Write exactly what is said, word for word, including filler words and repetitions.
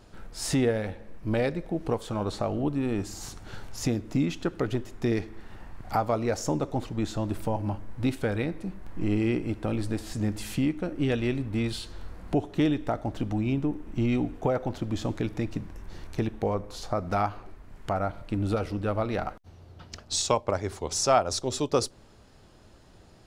Se é médico, profissional da saúde, cientista, para a gente ter a avaliação da contribuição de forma diferente, e então ele se identifica e ali ele diz por que ele está contribuindo e qual é a contribuição que ele tem que, que ele possa dar para que nos ajude a avaliar. Só para reforçar, as consultas